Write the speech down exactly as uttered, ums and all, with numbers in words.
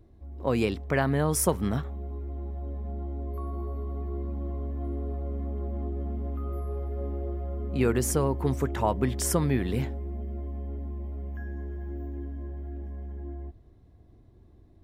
og hjelper deg med å sovne. Gjør det så komfortabelt som mulig.